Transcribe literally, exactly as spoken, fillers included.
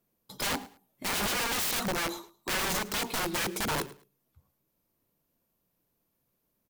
Pourtant, elle avait nommé Fermor en ajoutant qu'il y était né.